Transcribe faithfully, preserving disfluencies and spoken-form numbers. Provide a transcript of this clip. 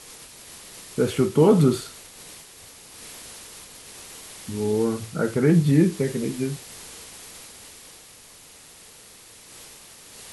Você assistiu todos? Boa. Acredito, acredito.